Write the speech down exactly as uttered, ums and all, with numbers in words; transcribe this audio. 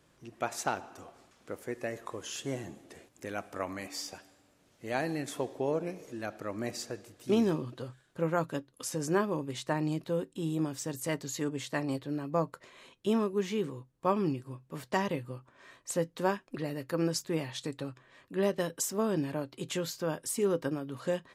il passato. Il profeta è cosciente della promessa e ha nel suo cuore la promessa di Dio. Миналото. Пророкът осъзнава обещанието и има в сърцето си обещанието на Бог. Има го живо, помни го, повтаря го. След това гледа към настоящето, гледа своя народ и чувства силата на духа